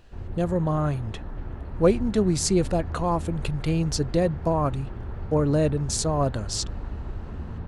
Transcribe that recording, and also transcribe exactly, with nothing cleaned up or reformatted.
Never mind. Wait until we see if that coffin contains a dead body or lead and sawdust.